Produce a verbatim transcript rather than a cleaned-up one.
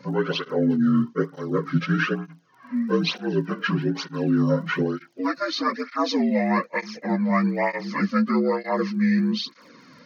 and we're just calling you about my reputation. And some of the pictures look familiar, actually. Like I said, it has a lot of online love. I think there were a lot of memes